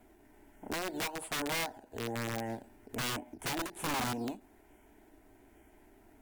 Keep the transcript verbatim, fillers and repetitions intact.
ve daha sonra e, yani kendi kimliğini